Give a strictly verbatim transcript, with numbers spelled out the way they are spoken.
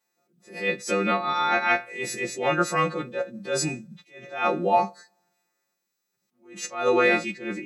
to hit. So no, I, I if if Wander Franco d- doesn't get that walk, which by the way, he could have